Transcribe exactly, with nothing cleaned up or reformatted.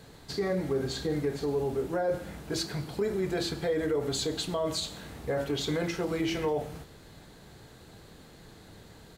skin, where the skin gets a little bit red. This completely dissipated over six months after some intralesional